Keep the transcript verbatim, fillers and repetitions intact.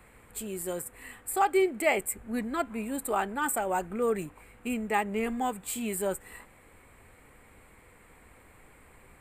Jesus. Sudden death will not be used to announce our glory in the name of Jesus.